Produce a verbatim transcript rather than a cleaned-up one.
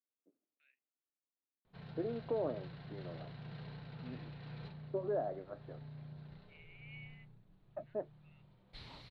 グリーン公園っていうのがいっこぐらいありますよね。